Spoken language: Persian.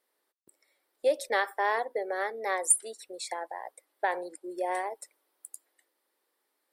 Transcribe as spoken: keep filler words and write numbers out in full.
یک نفر به من نزدیک میشود و میگوید